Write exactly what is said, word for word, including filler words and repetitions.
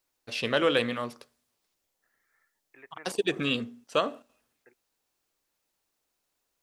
شمال ولا يمين قلت؟ الاتنين حاسس مع بعض. الاتنين صح؟